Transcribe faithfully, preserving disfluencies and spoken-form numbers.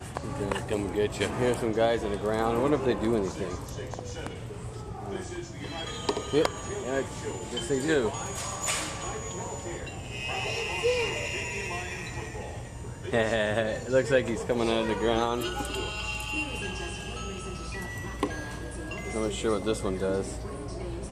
He's gonna come get you. Here's some guys on the ground. I wonder if they do anything. Yep, yeah, I guess they do. It looks like he's coming out of the ground. I'm not sure what this one does.